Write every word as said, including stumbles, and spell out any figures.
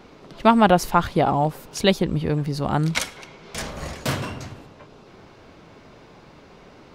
Ich mach mal das Fach hier auf. Es lächelt mich irgendwie so an.